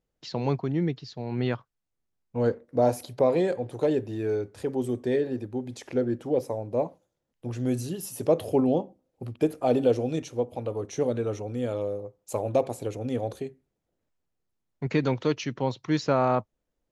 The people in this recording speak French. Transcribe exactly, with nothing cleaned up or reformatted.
qui sont moins connus, mais qui sont meilleurs. Ouais, bah à ce qui paraît, en tout cas, il y a des euh, très beaux hôtels et des beaux beach clubs et tout à Saranda. Donc je me dis, si c'est pas trop loin, on peut peut-être aller la journée, tu vois, prendre la voiture, aller la journée à Saranda, passer la journée et rentrer. Ok, donc toi, tu penses plus à